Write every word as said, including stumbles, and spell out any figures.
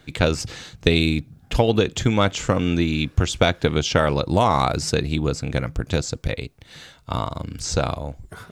because they told it too much from the perspective of Charlotte Laws that he wasn't going to participate. Um, so